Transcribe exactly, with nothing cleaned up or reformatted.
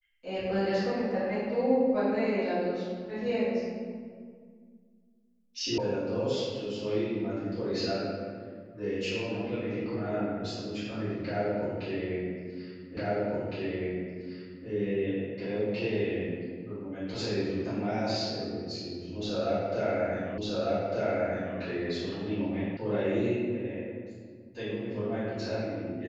Eh, ¿podrías comentarme tú cuál de las dos prefieres? Sí, de las dos, yo soy más de improvisar. De hecho, no planifico nada, me cuesta mucho planificar porque, porque eh, creo que los momentos se disfrutan más eh, si uno se adapta en lo, se adapta en lo que es un mini momento. Por ahí eh, tengo mi forma de pensar y, y